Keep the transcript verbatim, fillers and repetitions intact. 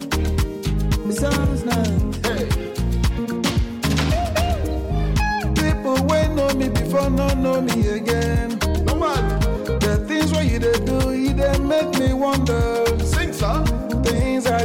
It sounds nice. Hey. People wey know me before no know me again. No man. The things what you dey do, you dey make me wonder. Sing, sir. Things I